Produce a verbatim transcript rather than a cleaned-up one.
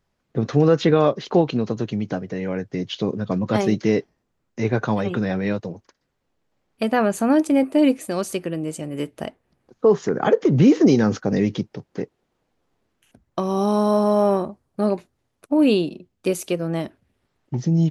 でも友達が飛行機乗った時見たみたいに言われて、ちょっとなんかムカはい。ついて映画館は行くはい。のやめようと思って。え、多分そのうちネットフリックスに落ちてくるんですよね、絶対。そうっすよね。あれってディズニーなんですかね、ウィキッドって。あー、なんか、ぽいですけどね。ディズニーっ